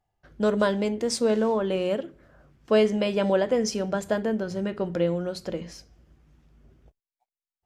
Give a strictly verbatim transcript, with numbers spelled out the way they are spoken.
Normalmente suelo leer, pues me llamó la atención bastante, entonces me compré unos tres.